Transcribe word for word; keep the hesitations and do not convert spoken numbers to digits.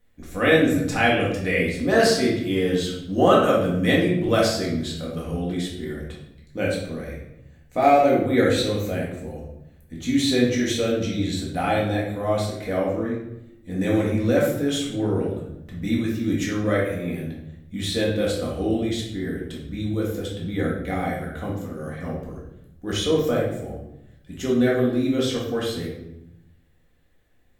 Friends, the title of today's message is One of the Many Blessings of the Holy Spirit. Let's pray. Father, we are so thankful that you sent your Son Jesus to die on that cross at Calvary, and then when he left this world to be with you at your right hand, you sent us the Holy Spirit to be with us, to be our guide, our comforter, our helper. We're so thankful that you'll never leave us or forsake us.